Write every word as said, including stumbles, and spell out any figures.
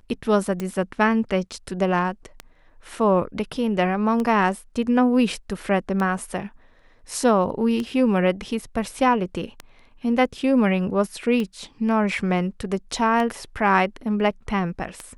it was a disadvantage to the lad, for the kinder among us did not wish to fret the master, so we humoured his partiality, and that humouring was rich nourishment to the child's pride and black tempers.